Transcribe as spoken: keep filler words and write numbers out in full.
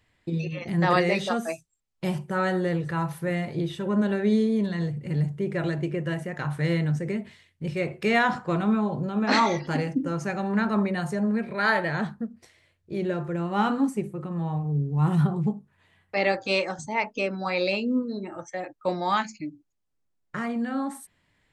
Y Y estaba el entre del café. ellos estaba el del café. Y yo cuando lo vi en el, el sticker, la etiqueta decía café, no sé qué, dije, qué asco, no me, gu- no me va a gustar esto. O sea, como una combinación muy rara. Y lo probamos y fue como, wow. Pero que, o sea, que muelen, o sea, ¿cómo hacen? Ay, no